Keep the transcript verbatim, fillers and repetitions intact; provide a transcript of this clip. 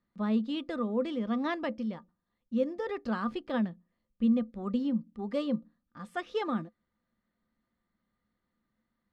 വൈകിട്ട് റോഡിൽ ഇറങ്ങാൻ പറ്റില്ല. എന്തൊരു ട്രാഫിക്കാണ്. പിന്നെ പൊടിയും പുകയും അസഹ്യമാണ്.